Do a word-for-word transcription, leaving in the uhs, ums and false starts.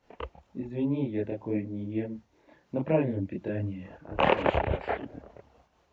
Извини, я такое не ем. На правильном питании отстойчивая отсюда.